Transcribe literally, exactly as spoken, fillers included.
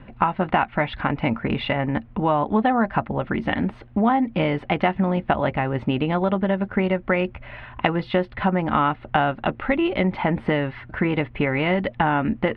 off of that fresh content creation? Well, well, there were a couple of reasons. One is I definitely felt like I was needing a little bit of a creative break. I was just coming off of a pretty intensive creative period um, that